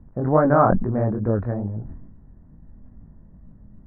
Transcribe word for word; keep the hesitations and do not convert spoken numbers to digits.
"And why not?" demanded D'Artagnan.